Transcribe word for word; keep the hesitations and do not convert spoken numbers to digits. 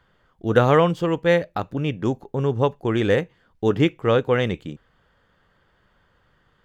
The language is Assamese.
উদাহৰণস্বৰূপে, আপুনি দুখ অনুভৱ কৰিলে অধিক ক্ৰয় কৰে নেকি?